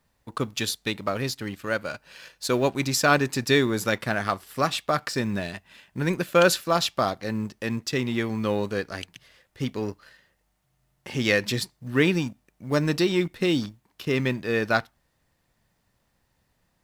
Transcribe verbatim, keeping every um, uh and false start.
we could just speak about history forever. So what we decided to do was like kind of have flashbacks in there. And I think the first flashback, and, and Tina, you'll know that like people here just really, when the D U P came into that